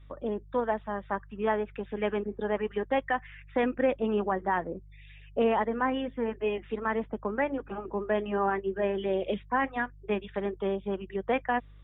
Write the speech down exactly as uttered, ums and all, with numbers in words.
eh, todas as actividades que se leven dentro da biblioteca sempre en igualdade. Eh, ademais eh, de firmar este convenio, que é un convenio a nivel eh, España de diferentes eh, bibliotecas,